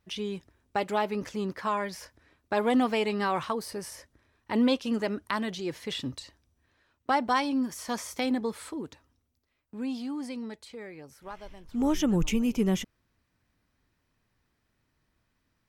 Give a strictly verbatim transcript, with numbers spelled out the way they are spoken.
by driving clean cars, by renovating our houses and making them energy efficient, by buying sustainable food, reusing materials rather than... Možemo učiniti naše